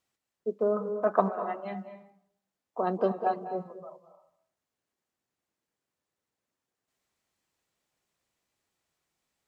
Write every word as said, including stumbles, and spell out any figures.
Itu perkembangannya, kuantum gantung.